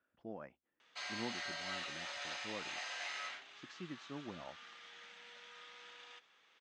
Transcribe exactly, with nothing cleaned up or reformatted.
ploy in order to blind the Mexican authorities succeeded so well